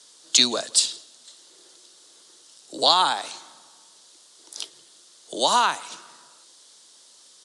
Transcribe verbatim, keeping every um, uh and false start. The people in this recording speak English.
do it. Why? Why?